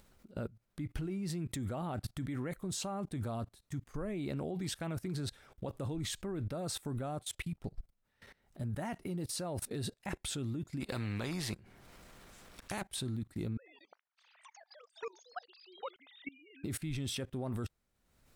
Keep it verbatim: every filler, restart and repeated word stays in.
uh, be pleasing to God, to be reconciled to God, to pray, and all these kind of things is what the Holy Spirit does for God's people. And that in itself is absolutely amazing. Absolutely amazing. Ephesians chapter one verse